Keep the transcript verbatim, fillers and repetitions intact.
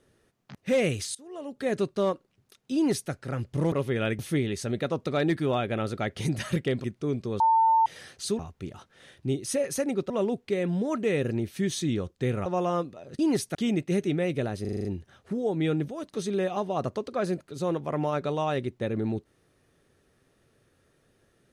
Hei, sulla lukee tota Instagram-profiililla, eli fiilissä, mikä totta kai nykyaikana on se kaikkein tärkeimpikin tuntuu, sulapia. Niin se, se niin kuin tuolla lukee moderni fysioterapia. Tavallaan Insta kiinnitti heti meikäläisen huomioon, niin voitko silleen avata? Totta kai se on varmaan aika laajakin termi, mutta